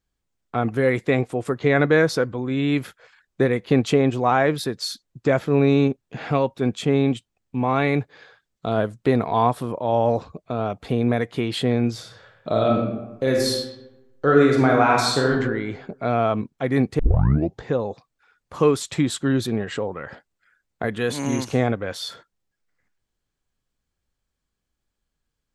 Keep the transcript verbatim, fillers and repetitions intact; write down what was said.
I'm very thankful for cannabis. I believe that it can change lives. It's definitely helped and changed mine. Uh, I've been off of all uh, pain medications. Um, as early as my last surgery, um, I didn't take a pill post two screws in your shoulder. I just mm. used cannabis.